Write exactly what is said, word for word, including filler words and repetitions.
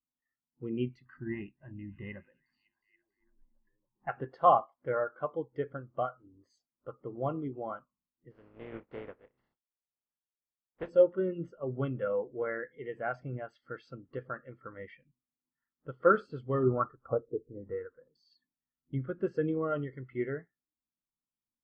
we need to create a new database. At the top, there are a couple different buttons, but the one we want is a new database. This opens a window where it is asking us for some different information. The first is where we want to put this new database. You can put this anywhere on your computer.